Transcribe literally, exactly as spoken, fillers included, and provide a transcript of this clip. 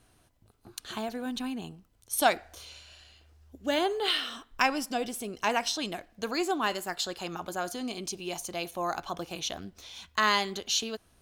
Hi, everyone joining. So when I was noticing, I actually know the reason why this actually came up was I was doing an interview yesterday for a publication, and she was